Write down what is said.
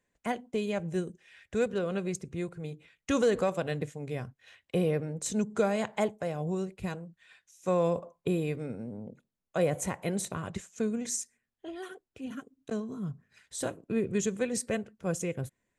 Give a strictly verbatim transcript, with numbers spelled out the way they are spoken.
Alt det, jeg ved. Du er blevet undervist i biokemi. Du ved godt, hvordan det fungerer. Øhm, så nu gør jeg alt, hvad jeg overhovedet kan, for, øhm, og jeg tager ansvar, og det føles langt, langt bedre. Så vi er selvfølgelig spændt på at se resultatet.